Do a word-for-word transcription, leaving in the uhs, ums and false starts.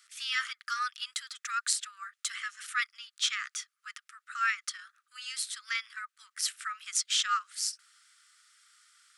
Thea had gone into the drugstore to have a friendly chat with the proprietor who used to lend her books from his shelves.